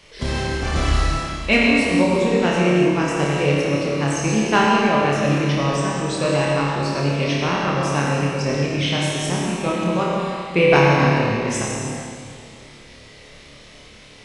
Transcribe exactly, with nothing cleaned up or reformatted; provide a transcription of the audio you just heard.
امروز با حضور وزیر نیروی اسلحه ارتباط تصویری تحلیل آبرسانی به چهارصد روستا در هفت استان کشور و با سرمایه‌گذاری بیش از سیصد میلیون تومان به بهره‌مندان می‌رسد.